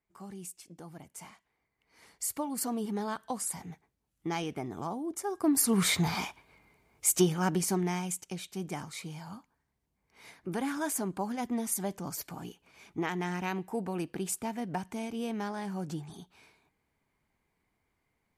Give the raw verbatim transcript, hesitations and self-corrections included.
korisť do vreca. Spolu som ich mala osem. Na jeden lov celkom slušné. Stihla by som nájsť ešte ďalšieho? Vrhla som pohľad na svetlospoj. Na náramku boli pri stave batérie malé hodiny.